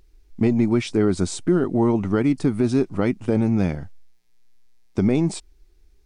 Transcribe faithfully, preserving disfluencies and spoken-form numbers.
Made me wish there was a spirit world ready to visit right then and there. The main